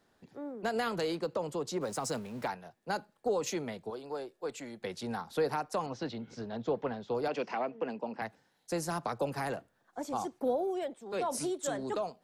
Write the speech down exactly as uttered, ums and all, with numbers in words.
嗯，那那样的一个动作基本上是很敏感的。那过去美国因为畏惧于北京啊，所以他这种事情只能做不能说，要求台湾不能公开。这次他把它公开了，而且是国务院主动批准，主动